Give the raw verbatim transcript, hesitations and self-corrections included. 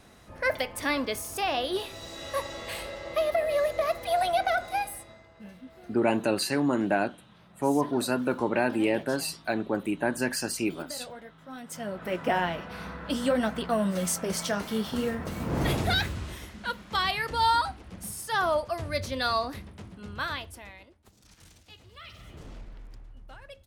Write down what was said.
Perfect time to say... I have a really bad feeling about this. Durant el seu mandat, fou acusat de cobrar dietes en quantitats excessives. Pronto, big guy. You're not the only space jockey here. A fireball? So original. My turn.